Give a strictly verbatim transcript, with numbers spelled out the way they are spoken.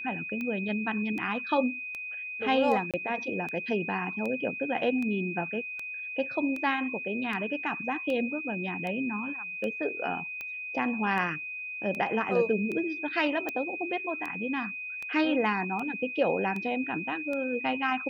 phải là cái người nhân văn nhân ái không? Đúng hay rồi. Là người ta chỉ là cái thầy bà theo cái kiểu, tức là em nhìn vào cái cái không gian của cái nhà đấy, cái cảm giác khi em bước vào nhà đấy nó là một cái sự uh, chan hòa, uh, đại loại ừ. là từ ngữ nó hay lắm mà tớ cũng không biết mô tả như nào. Hay ừ. là nó là cái kiểu làm cho em cảm giác gai gai không